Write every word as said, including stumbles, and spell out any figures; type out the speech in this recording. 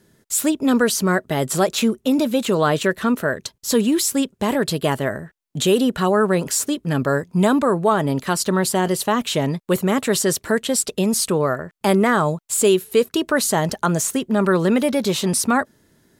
Sleep Number Smart Beds let you individualize your comfort so you sleep better together. J D Power ranks Sleep Number number one in customer satisfaction with mattresses purchased in-store. And now, save fifty percent on the Sleep Number Limited Edition Smart